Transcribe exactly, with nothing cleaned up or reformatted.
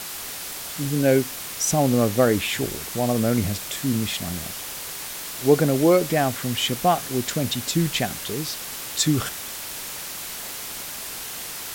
even though some of them are very short. One of them only has two Mishnayot. We're going to work down from Shabbat with twenty-two chapters to